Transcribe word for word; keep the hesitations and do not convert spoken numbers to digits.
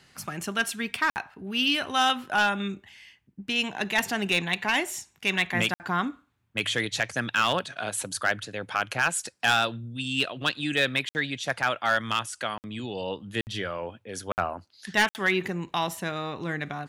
Explain. So let's recap. We love um, being a guest on the Game Night Guys, game night guys dot com. Make, make sure you check them out. Uh, subscribe to their podcast. Uh, we want you to make sure you check out our Moscow Mule video as well. That's where you can also learn about